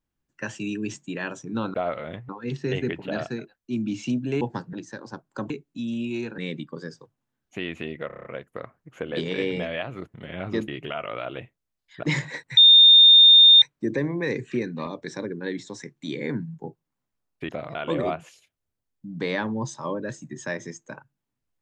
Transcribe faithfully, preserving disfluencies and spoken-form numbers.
casi digo estirarse, no, no, claro, ¿eh? No, ese es de Escucha. ponerse invisible, o magnetizar, o sea, campe- y genéricos, eso. Sí, sí, correcto. Excelente. ¿Me Bien. habías asustado? ¿Me habías Yo, asustado? Sí, claro, dale. Dale. yo también me defiendo, a pesar de que no la he visto hace tiempo. Sí, claro, dale, Ok, vas. veamos ahora si te sabes esta.